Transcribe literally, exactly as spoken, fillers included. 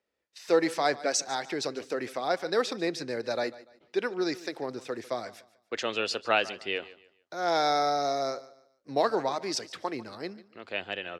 thirty-five best actors under thirty-five, and there were some names in there that I didn't really think were under thirty-five. Which ones are surprising to you? Uh, Margot Robbie is like twenty-nine. Okay, I didn't know